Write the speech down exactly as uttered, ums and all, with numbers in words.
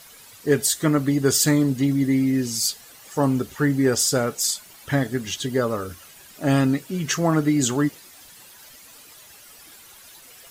it's going to be the same D V Ds from the previous sets packaged together. And each one of these re